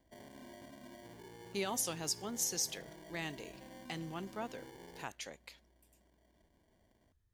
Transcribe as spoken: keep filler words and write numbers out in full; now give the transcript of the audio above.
He also has one sister, Randy, and one brother, Patrick.